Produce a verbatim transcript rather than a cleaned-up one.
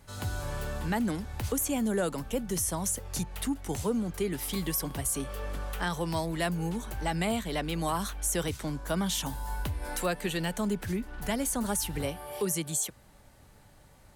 Manon, océanologue en quête de sens, quitte tout pour remonter le fil de son passé. Un roman où l'amour, la mer et la mémoire se répondent comme un chant. Toi que je n'attendais plus, d'Alessandra Sublet, aux éditions.